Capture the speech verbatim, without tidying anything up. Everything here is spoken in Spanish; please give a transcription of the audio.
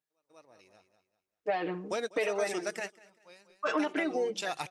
Qué barbaridad. Claro, Bueno, pero entonces bueno, resulta que después de una tanta lucha, pregunta.